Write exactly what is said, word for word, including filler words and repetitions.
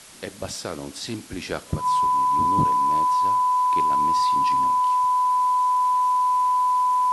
è bastato un semplice acquazzone di un'ora e mezza che l'ha messo in ginocchio.